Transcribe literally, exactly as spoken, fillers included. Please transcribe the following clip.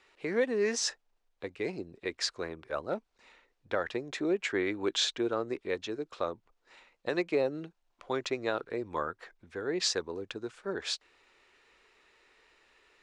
"Here it is!" again exclaimed Ella, darting to a tree which stood on the edge of the clump, and again pointing out a mark very similar to the first.